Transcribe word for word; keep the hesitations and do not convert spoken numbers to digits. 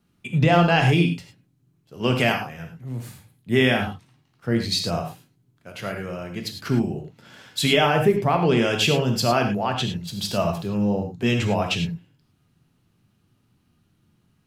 down that heat. So look out, man. Oof. Yeah, crazy stuff. Got to try to uh, get some cool. So, yeah, I think probably uh, chilling inside and watching some stuff, doing a little binge watching.